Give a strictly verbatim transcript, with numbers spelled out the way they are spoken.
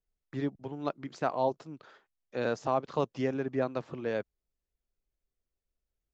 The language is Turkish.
biri bununla bir- mesela altın e, sabit kalıp diğerleri bir anda fırlayabilir.